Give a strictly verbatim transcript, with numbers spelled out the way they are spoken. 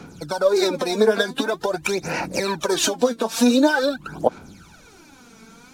Para hoy en primera lectura porque el presupuesto final